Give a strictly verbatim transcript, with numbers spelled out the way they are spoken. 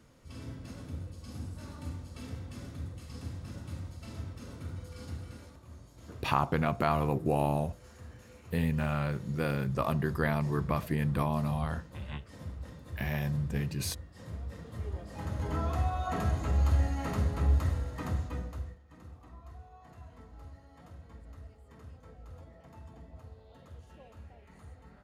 Popping up out of the wall in uh, the the underground where Buffy and Dawn are, mm-hmm. and they just